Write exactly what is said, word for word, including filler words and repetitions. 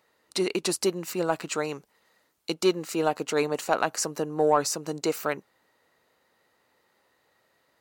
It just didn't feel like a dream. It didn't feel like a dream. It felt like something more, something different.